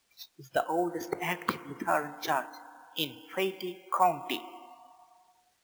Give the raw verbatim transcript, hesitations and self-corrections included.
is the oldest active Lutheran church in Fayette County.